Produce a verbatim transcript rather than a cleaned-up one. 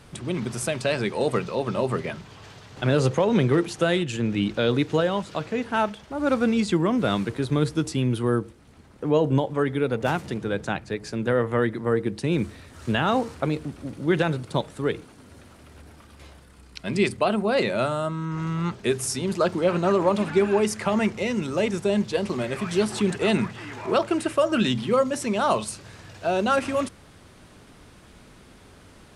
to win with the same tactic over and over and over again. I mean, there's a problem in group stage in the early playoffs. Arcade had a bit of an easy rundown because most of the teams were, well, not very good at adapting to their tactics, and they're a very, very good team. Now, I mean, we're down to the top three. Indeed. By the way, um, it seems like we have another round of giveaways coming in. Ladies and gentlemen, if you just tuned in, welcome to Thunder League. You are missing out. Uh, now, if you want